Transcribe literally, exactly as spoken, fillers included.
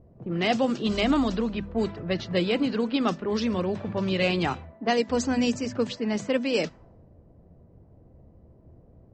tim nebom i nemamo drugi put, već da jedni drugima pružimo ruku pomirenja. Da li poslanici Skupštine Srbije